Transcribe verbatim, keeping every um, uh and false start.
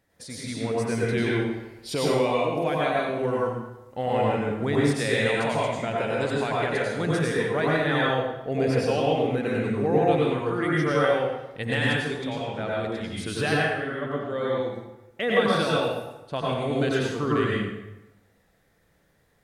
S E C wants them to. So uh, we'll find out more on Wednesday, and I'll talk about that on this podcast Wednesday. But right now, Ole Miss has all the momentum in the world on the recruiting trail, and that's what we talk about with you. So Zach, Rubber Grove, and myself talking Ole Miss recruiting